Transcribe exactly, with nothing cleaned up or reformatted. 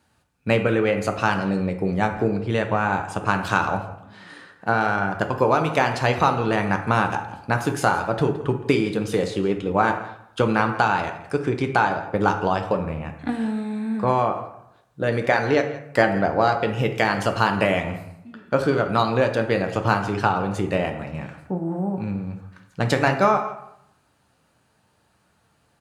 ในบริเวณสะพานอันนึงในกรุงย่างกุ้งที่เรียกว่าสะพานขาวแต่ปรากฏว่ามีการใช้ความรุนแรงหนักมากอ่ะนักศึกษาก็ถูกทุบตีจนเสียชีวิตหรือว่าจมน้ำตายอ่ะก็คือที่ตายเป็นหลักร้อยคนอะไรเงี้ยก็เลยมีการเรียกกันแบบว่าเป็นเหตุการณ์สะพานแดงก็คือแบบนองเลือดจนเปลี่ยนจากสะพานสีขาวเป็นสีแดงอะไรเงี้ยหลังจากนั้นก็